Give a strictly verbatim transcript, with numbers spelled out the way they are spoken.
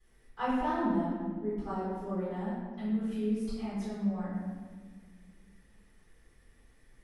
"I found them," replied Florina, and refused to answer more.